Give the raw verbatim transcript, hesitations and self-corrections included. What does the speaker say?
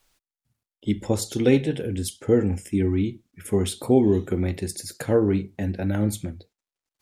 He postulated a dispersion theory before his co-worker made his discovery and announcement.